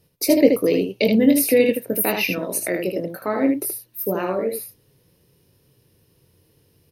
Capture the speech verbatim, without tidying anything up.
Typically, administrative professionals are given cards, flowers,